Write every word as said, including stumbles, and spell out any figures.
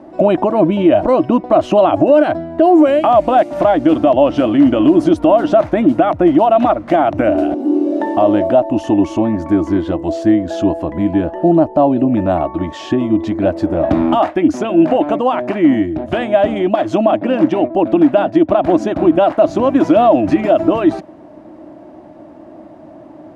com economia, produto para sua lavoura? Então vem! A Black Friday da loja Linda Luz Store já tem data e hora marcada. A Legato Soluções deseja a você e sua família um Natal iluminado e cheio de gratidão. Atenção, Boca do Acre! Vem aí mais uma grande oportunidade para você cuidar da sua visão. Dia dois